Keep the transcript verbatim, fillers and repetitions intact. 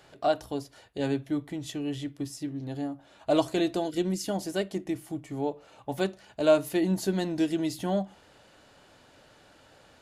atroce. Il n'y avait plus aucune chirurgie possible, ni rien. Alors qu'elle était en rémission, c'est ça qui était fou, tu vois. En fait, elle a fait une semaine de rémission.